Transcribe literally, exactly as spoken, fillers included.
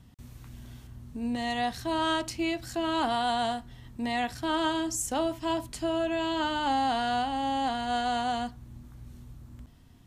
מרחה טיבך, מרחה סוף הפטורה.